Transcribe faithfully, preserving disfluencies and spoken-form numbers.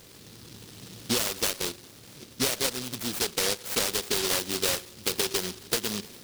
Yeah, exactly. Yeah, but I mean, you could do so both. So I guess they would argue that, that they can they can